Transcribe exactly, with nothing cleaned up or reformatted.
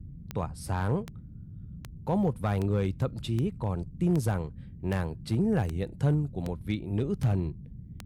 tỏa sáng. Có một vài người thậm chí còn tin rằng nàng chính là hiện thân của một vị nữ thần.